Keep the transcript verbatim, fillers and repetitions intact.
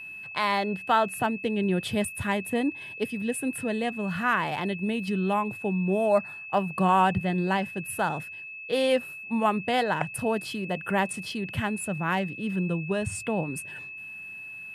and felt something in your chest tighten, if you've listened to a level high and it made you long for more of God than life itself, if Mwampela taught you that gratitude can survive even the worst storms,